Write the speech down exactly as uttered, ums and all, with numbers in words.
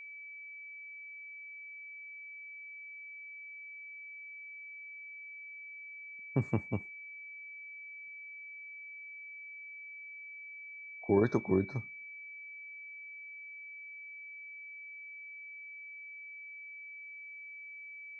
Curto, curto.